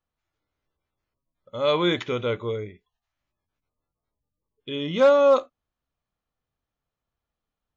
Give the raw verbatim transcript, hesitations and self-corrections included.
— А вы кто такой? — Я...